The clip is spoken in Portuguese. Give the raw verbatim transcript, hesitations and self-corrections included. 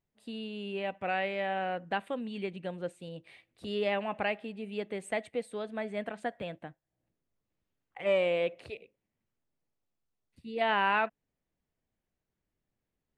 que é a praia da família, digamos assim, que é uma praia que devia ter sete pessoas, mas entra setenta. É, que, que a água